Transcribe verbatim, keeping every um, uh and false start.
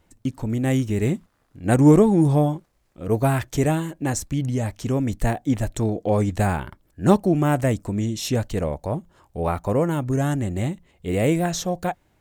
ikumi na igĩrĩ, naruo rũhuho rũgakĩra na speed ya kilomita ithatũ o ithaa. No kuma thaa ikũmi cia kĩroko gũgakorwo na mbura nene ĩrĩa ĩgacoka